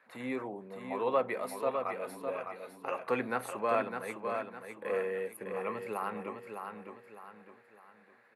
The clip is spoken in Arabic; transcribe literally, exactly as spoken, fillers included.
كتير، وإن الموضوع ده بيأثر على ال- على الطالب نفسه بقى لما يكبر، آه، في المعلومات اللي عنده.